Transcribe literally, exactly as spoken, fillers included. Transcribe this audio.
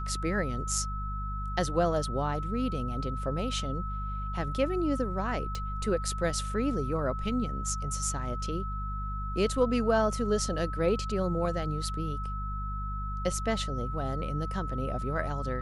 experience, as well as wide reading and information, have given you the right to express freely your opinions in society, it will be well to listen a great deal more than you speak, especially when in the company of your elders.